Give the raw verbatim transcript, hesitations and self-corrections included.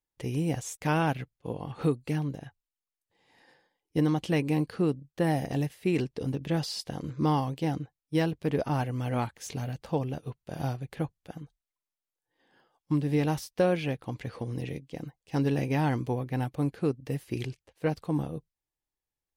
det är skarp och huggande. Genom att lägga en kudde eller filt under brösten, magen, hjälper du armar och axlar att hålla uppe överkroppen. Om du vill ha större kompression i ryggen kan du lägga armbågarna på en kudde, filt för att komma upp.